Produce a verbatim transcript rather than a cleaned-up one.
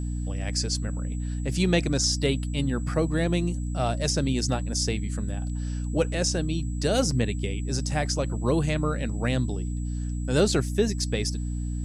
access memory. If you make a mistake in your programming, uh, S M E is not going to save you from that. What S M E does mitigate is attacks like Rowhammer and Rambleed. Now, those are physics-based